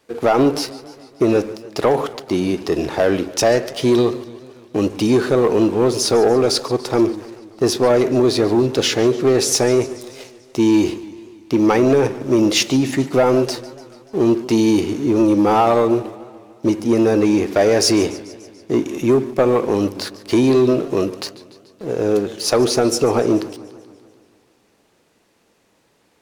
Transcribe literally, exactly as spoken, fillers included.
Gewand in der Tracht, die den Heilig Zeitkiel und Tücherl und was sie so alles gehabt haben, das war, muss ja wunderschön gewesen sein. Die, die Männer mit dem Stiefelgewand und die jungen Malen mit ihren weißen Jupperl und Kielen und äh, so sind sie nachher in